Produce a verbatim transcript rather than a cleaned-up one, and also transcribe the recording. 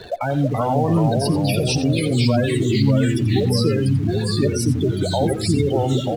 Ein Braun, das ich nicht verstehe, weil die Wurzeln jetzt durch die Aufklärung